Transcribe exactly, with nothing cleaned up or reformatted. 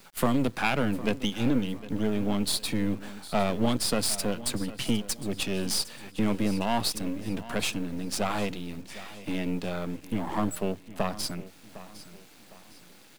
from the pattern that the enemy really wants to uh, wants us to, to repeat, which is, you know, being lost in, in depression and anxiety and and um, you know, harmful thoughts and